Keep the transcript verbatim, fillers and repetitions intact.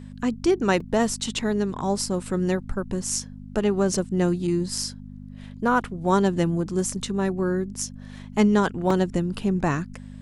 I did my best to turn them also from their purpose, but it was of no use. Not one of them would listen to my words, and not one of them came back.